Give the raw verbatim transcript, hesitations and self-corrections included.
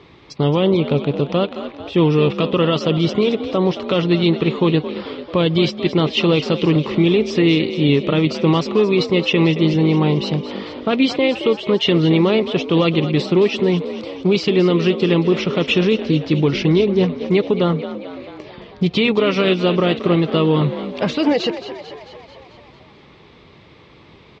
Основании, как это так? Все уже в который раз объяснили, потому что каждый день приходят по десять-пятнадцать человек сотрудников милиции и правительства Москвы выяснять, чем мы здесь занимаемся. Объясняем, собственно, чем занимаемся, что лагерь бессрочный, выселенным жителям бывших общежитий идти больше негде, некуда. Детей угрожают забрать, кроме того. А что значит...